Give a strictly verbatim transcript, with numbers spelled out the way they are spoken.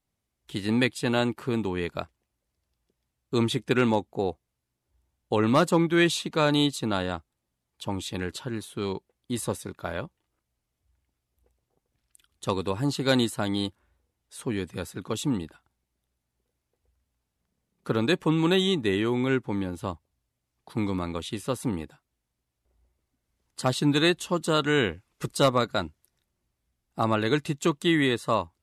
기진맥진한 그 노예가 음식들을 먹고 얼마 정도의 시간이 지나야 정신을 차릴 수 있었을까요? 적어도 한 시간 이상이 소요되었을 것입니다. 그런데 본문의 이 내용을 보면서 궁금한 것이 있었습니다. 자신들의 처자를 붙잡아간 아말렉을 뒤쫓기 위해서